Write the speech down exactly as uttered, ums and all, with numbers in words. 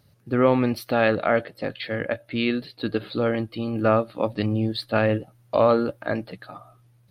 The Roman-style architecture appealed to the Florentine love of the new style "all antica".